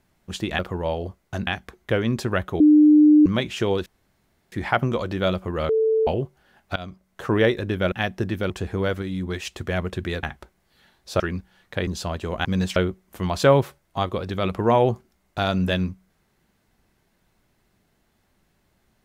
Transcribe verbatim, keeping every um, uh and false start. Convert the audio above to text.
launch the developer role and app, go into record, make sure if you haven't got a developer role, um, create a developer, add the developer to whoever you wish to be able to be an app. So okay, inside your administrator, for myself, I've got a developer role, and then